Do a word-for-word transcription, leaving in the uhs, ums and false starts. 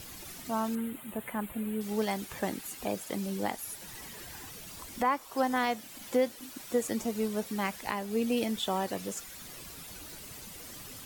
from the company Wool and Prints based in the U S. Back when I did this interview with Mac, I really enjoyed, I just